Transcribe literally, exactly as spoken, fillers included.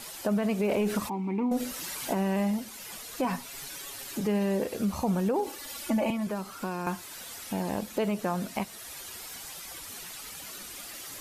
Dan ben ik weer even gewoon Malou. Uh, ja, de, gewoon Malou. En de ene dag uh, uh, ben ik dan echt